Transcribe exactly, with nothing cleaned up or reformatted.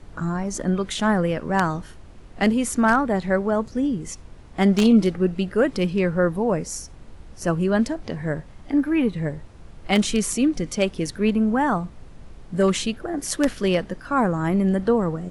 eyes and looked shyly at Ralph, and he smiled at her well pleased, and deemed it would be good to hear her voice. So he went up to her and greeted her, and she seemed to take his greeting well, though she glanced swiftly at the carline in the doorway.